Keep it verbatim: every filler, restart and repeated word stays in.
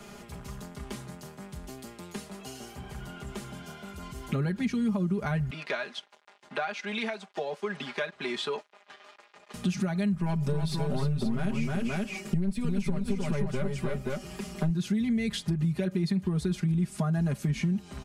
Now let me show you how to add decals. Dash really has a powerful decal placer. Just drag and drop this on the mesh. mesh. mesh. You can see all the shortcuts right there, right there. And this really makes the decal placing process really fun and efficient.